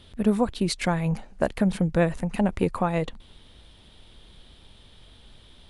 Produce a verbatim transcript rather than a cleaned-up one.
but of what use trying? That comes from birth and cannot be acquired.